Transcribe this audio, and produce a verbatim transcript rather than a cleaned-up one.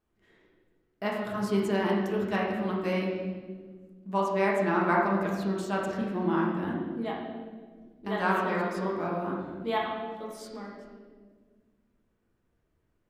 Even gaan zitten en terugkijken van oké, okay, wat werkt er nou? Waar kan ik echt een soort strategie van maken? Ja. En ja, daar weer wat doorbouwen. Ja, dat is smart.